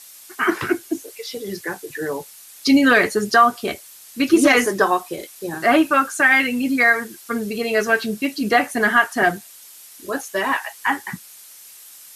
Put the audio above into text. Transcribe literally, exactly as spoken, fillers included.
I should have just got the drill. Ginny Lawrence says doll kit. Vicky yes, says a doll kit. Yeah. Hey folks, sorry I didn't get here from the beginning. I was watching fifty Ducks in a Hot Tub. What's that? I,